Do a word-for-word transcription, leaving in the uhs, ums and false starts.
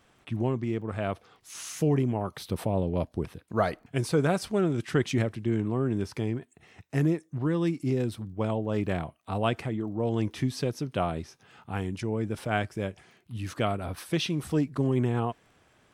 You want to be able to have forty marks to follow up with it. Right. And so that's one of the tricks you have to do and learn in this game. And it really is well laid out. I like how you're rolling two sets of dice. I enjoy the fact that you've got a fishing fleet going out.